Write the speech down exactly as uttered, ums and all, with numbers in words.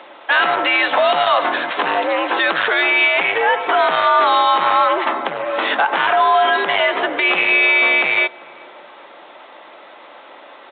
Down these walls, fighting to create a song. I don't wanna miss a beat.